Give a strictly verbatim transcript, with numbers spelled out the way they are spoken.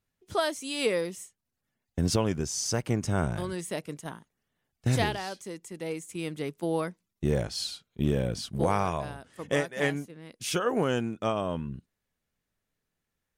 plus years. And it's only the second time. Only the second time. That Shout is... out to today's T M J four. Yes, yes. For, wow. Uh, for broadcasting and, and it. Sherwin, um,